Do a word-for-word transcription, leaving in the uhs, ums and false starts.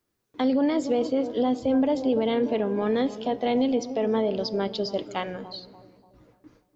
Algunas veces las hembras liberan feromonas que atraen el esperma de los machos cercanos.